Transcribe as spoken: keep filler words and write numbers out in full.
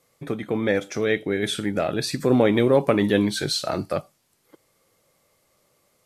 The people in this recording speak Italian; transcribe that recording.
di commercio equo e solidale si formò in Europa negli anni sessanta.